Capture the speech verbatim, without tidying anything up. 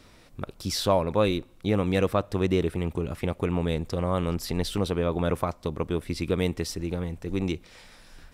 ma chi sono? Poi io non mi ero fatto vedere fino, in quel, fino a quel momento, no? Non si, nessuno sapeva come ero fatto proprio fisicamente, esteticamente, quindi